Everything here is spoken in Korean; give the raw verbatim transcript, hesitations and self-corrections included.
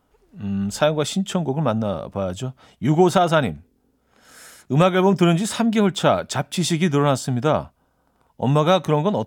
음, 사연과 신청곡을 만나봐야죠. 육오사사 님. 음악 앨범 들은 지 삼 개월 차 잡지식이 늘어났습니다. 엄마가 그런 건